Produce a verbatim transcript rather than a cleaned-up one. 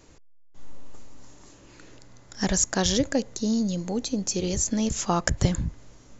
расскажи какие нибудь интересные факты